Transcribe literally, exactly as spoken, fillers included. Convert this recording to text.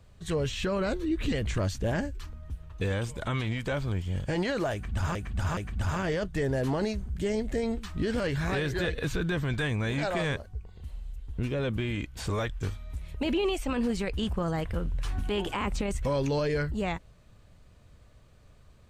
to a show, that you can't trust that. Yeah, I mean, you definitely can. And you're like high, high, high up there in that money game thing. You're like high. It's, you're di- like, it's a different thing. Like you, you can't. You gotta be selective. Maybe you need someone who's your equal, like a big actress or a lawyer. Yeah.